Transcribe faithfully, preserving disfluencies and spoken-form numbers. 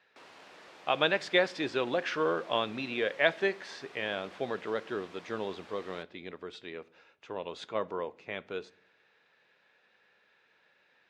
Uh, my next guest is a lecturer on media ethics and former director of the journalism program at the University of Toronto Scarborough campus.